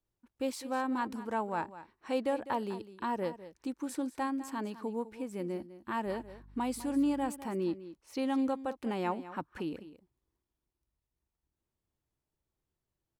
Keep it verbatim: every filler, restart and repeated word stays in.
पेशवा माधवरावआ हैदर आली आरो तिपु सुल्तान सानैखौबो फेजेनो आरो माइसुरनि राजधानी श्रीरंगपटनायाव हाबफैयो।